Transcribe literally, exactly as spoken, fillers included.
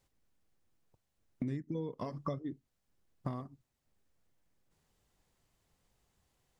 नहीं तो आप काफी। हाँ